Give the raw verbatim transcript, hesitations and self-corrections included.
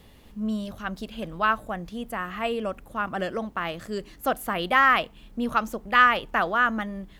มีความคิดเห็นว่าควรที่จะให้ลดความ alert ลงไปคือสดใสได้มีความสุขได้แต่ว่ามัน